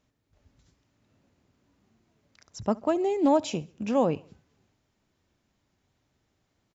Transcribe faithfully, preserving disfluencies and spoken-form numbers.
спокойной ночи джой